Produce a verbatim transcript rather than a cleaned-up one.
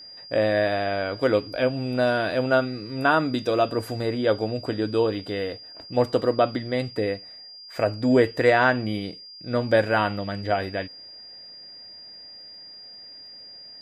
Eh, quello è un, è una- un ambito, la profumeria, comunque gli odori che molto probabilmente fra due o tre anni non verranno mangiati dagli